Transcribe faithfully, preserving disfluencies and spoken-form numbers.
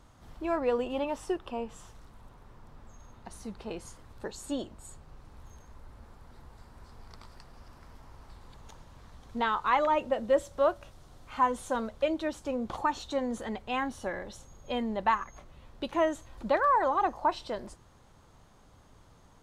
You're really eating a suitcase. A suitcase for seeds. Now, I like that this book has some interesting questions and answers in the back, because there are a lot of questions